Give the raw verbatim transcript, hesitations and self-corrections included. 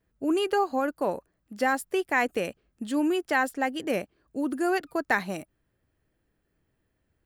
ᱩᱱᱤ ᱫᱚ ᱦᱚᱲᱠᱚ ᱡᱟᱹᱥᱛᱤ ᱠᱟᱭᱛᱮ ᱡᱩᱢᱤ ᱪᱟᱥ ᱞᱟᱹᱜᱤᱫ ᱮ ᱩᱫᱽᱜᱟᱹᱣ ᱮᱫ ᱠᱚ ᱛᱟᱦᱮᱸ ᱾